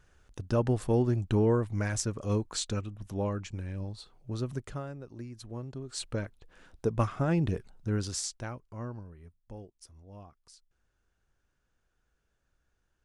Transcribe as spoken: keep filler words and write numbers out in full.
The double folding door of massive oak studded with large nails was of the kind that leads one to expect that behind it there is a stout armory of bolts and locks.